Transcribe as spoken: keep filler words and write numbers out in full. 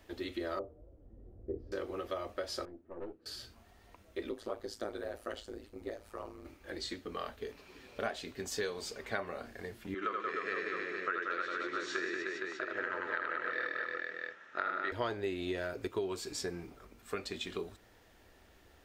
a D V R. It's uh, one of our best-selling products. It looks like a standard air freshener that you can get from any supermarket, but actually conceals a camera. And if you look very closely, you will see a pinhole camera here. Uh, behind the uh, the gauze, it's in frontage. It'll